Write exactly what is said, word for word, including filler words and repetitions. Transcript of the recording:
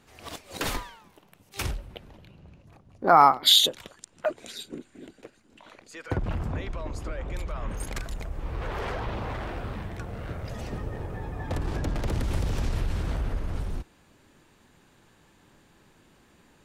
Ah, shit. Citra, napalm strike inbound.